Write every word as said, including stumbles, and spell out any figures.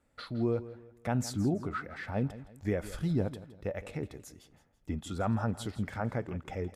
Schuhe ganz logisch erscheint, wer friert, der erkältet sich. Den Zusammenhang zwischen Krankheit und Kälte